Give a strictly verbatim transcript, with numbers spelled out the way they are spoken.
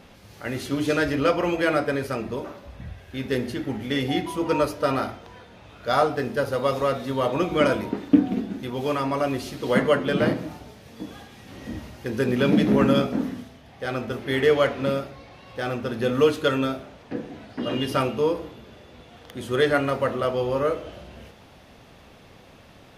आणि शिवसेना जिल्हा प्रमुख या नात्याने सांगतो की त्यांची कुठलीही चूक नसताना काल त्यांच्या सभागृहात जी वागणूक मिळाली ती बघून आम्हाला निश्चित वाईट वाटलेलं आहे। त्यांचं निलंबित होणं, त्यानंतर पेढे वाटणं, त्यानंतर जल्लोष करणं, पण मी सांगतो की सुरेश अण्णा पाटलाबरोबर